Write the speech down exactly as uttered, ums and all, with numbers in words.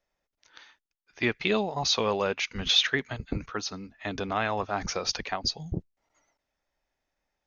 The appeal also alleged mistreatment in prison and denial of access to counsel.